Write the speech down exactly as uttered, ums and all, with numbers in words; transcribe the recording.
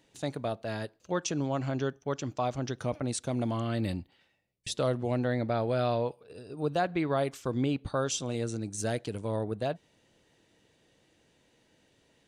Think about that. Fortune one hundred, Fortune five hundred companies come to mind, and you started wondering about, well, would that be right for me personally as an executive, or would that